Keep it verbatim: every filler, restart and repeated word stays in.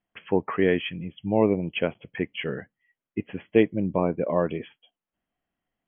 artful creation is more than just a picture, it's a statement by the artist.